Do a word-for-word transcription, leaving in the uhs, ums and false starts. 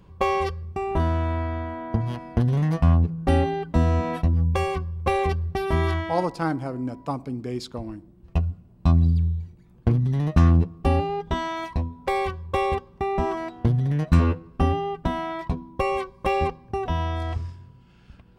All the time having that thumping bass going.